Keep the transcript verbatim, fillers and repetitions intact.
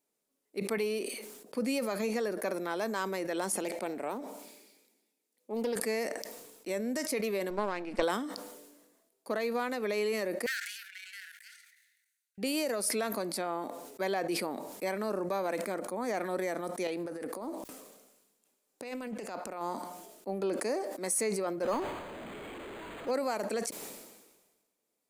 இப்படி புதிய வகைகள் இருக்கிறதுனால நாம் இதெல்லாம் செலக்ட் பண்ணுறோம். உங்களுக்கு எந்த செடி வேணுமோ வாங்கிக்கலாம். குறைவான விலையிலையும் இருக்குது. டிஏ ரோஸ்லாம் கொஞ்சம் விலை அதிகம், இரநூறுபா வரைக்கும் இருக்கும், இரநூறு இரநூத்தி ஐம்பது இருக்கும். பேமெண்ட்டுக்கு அப்புறம் உங்களுக்கு மெசேஜ் வந்துடும். ஒரு வாரத்தில்